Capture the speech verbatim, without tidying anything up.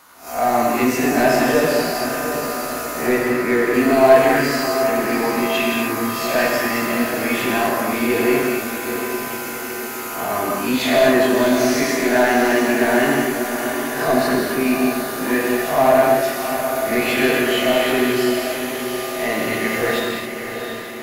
um, instant messages with your email address, and we will get you specs and information out immediately. Um, each gun is one hundred sixty-nine ninety-nine. Comes complete with the product. Make sure instructions and, and your first